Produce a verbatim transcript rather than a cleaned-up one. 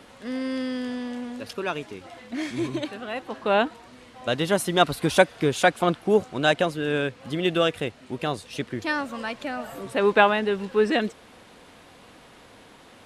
Mmh. La scolarité. C'est vrai, pourquoi? Bah déjà c'est bien parce que chaque, chaque fin de cours, on a quinze, euh, dix minutes de récré, ou quinze, je sais plus. quinze, on a quinze. Donc ça vous permet de vous poser un petit